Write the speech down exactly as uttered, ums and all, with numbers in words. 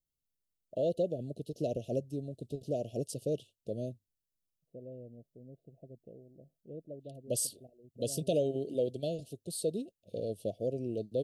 اه طبعا ممكن تطلع الرحلات دي، وممكن تطلع رحلات سفاري كمان. سلام يا اسطى، نفس الحاجة دي والله، يا ريت لو دهب يا اسطى بس بالله عليك بس انا. انت لو لو دماغك في القصه دي، آه، في حوار الدايفنج